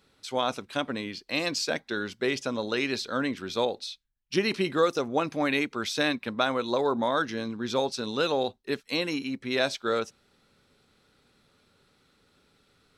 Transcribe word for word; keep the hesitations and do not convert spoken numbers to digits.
swath of companies and sectors based on the latest earnings results. G D P growth of one point eight percent combined with lower margin results in little, if any, E P S growth.